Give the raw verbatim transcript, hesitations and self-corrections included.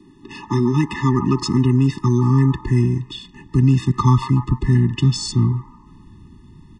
I like how it looks underneath a lined page, beneath a coffee prepared just so.